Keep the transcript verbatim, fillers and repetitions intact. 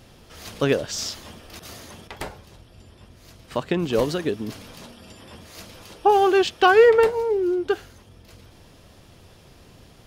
Look at this. Fucking job's a good one. Polish diamond!